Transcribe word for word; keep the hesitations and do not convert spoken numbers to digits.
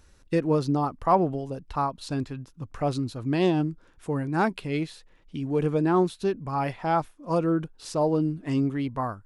It was not probable that Top scented the presence of man, for in that case he would have announced it by half-uttered, sullen, angry bark.